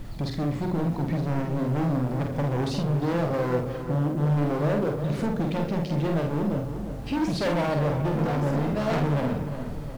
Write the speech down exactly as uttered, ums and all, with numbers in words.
Parce qu'il faut quand même qu'on puisse dans le monde prendre aussi une bière euh, ou, ou une Noël. Il faut que quelqu'un qui vienne à Beaune puisse avoir un verre de Beaune.